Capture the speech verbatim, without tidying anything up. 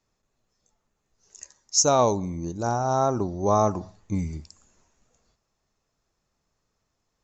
少语拉鲁哇语。